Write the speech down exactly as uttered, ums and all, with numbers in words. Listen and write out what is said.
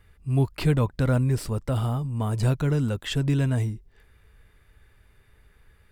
मुख्य डॉक्टरांनी स्वतः माझ्याकडं लक्ष दिलं नाही.